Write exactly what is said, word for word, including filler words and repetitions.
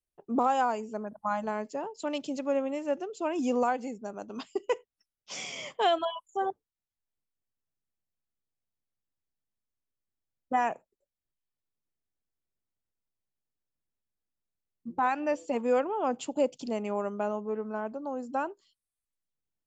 Bayağı izlemedim aylarca. Sonra ikinci bölümünü izledim. Sonra yıllarca izlemedim. Ondan sonra ya, ben de seviyorum ama çok etkileniyorum ben o bölümlerden. O yüzden